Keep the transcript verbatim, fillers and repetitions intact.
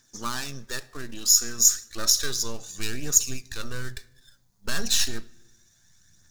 wine that produces clusters of variously colored bell-shaped